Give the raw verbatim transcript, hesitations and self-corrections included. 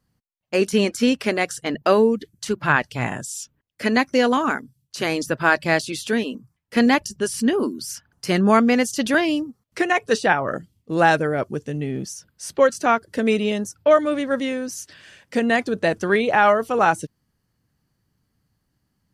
A T and T connects an ode to podcasts. Connect the alarm. Change the podcast you stream. Connect the snooze. ten more minutes to dream. Connect the shower. Lather up with the news. Sports talk, comedians, or movie reviews. Connect with that three-hour philosophy.